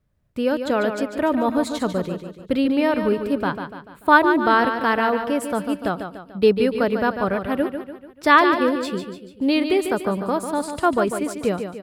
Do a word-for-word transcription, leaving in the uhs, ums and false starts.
ଜାତୀୟ ଚଳଚ୍ଚିତ୍ର ମହୋତ୍ସବରେ ପ୍ରିମିୟର ହୋଇଥିବା ଫନ୍ ବାର୍ କାରାଓକେ ସହିତ ଡେବ୍ୟୁ କରିବା ପରଠାରୁ ଚାଲ୍ ହେଉଛି ନିର୍ଦ୍ଦେଶକଙ୍କ ଷଷ୍ଠ ବୈଶିଷ୍ଟ୍ୟ।